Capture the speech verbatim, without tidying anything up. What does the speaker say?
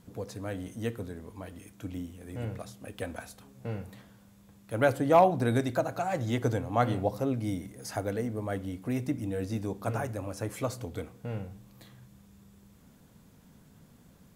What's my yet my tuli, plus my canvas. Canvas to yaw, the Gadi Kataka, Yakadun, Magi, Wakalgi, Sagale, Magi, creative energy to Katai them as I flushed to them.